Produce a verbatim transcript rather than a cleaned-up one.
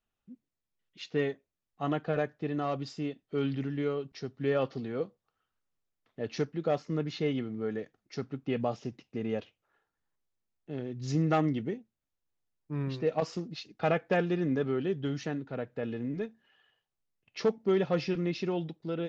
İşte ana karakterin abisi öldürülüyor, çöplüğe atılıyor. Ya çöplük aslında bir şey gibi böyle çöplük diye bahsettikleri yer. Ee, zindan gibi. Hmm. İşte asıl işte karakterlerin de böyle dövüşen karakterlerin de çok böyle haşır neşir oldukları